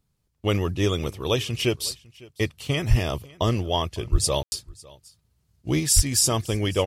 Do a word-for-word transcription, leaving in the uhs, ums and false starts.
When we're dealing with relationships, it can have unwanted results. We see something we don't